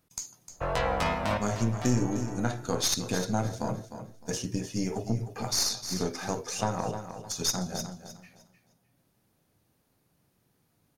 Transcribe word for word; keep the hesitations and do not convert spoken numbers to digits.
Mae hi'n byw yn agos i Gaernarfon, felly bydd hi o gwmpas i roed help llaw os oes angen.